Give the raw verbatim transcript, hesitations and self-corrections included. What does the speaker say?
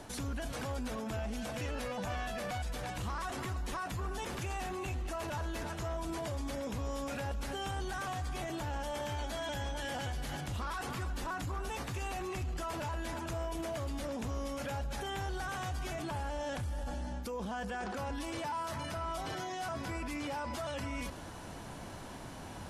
सूरत कोनो माही त्योहार भाग फागुन के निकलल कोनो मुहूर्त लागेला भाग फागुन के निकलल कोनो मुहूर्त लागेला तोहरा गलिया अबिरिया बड़ी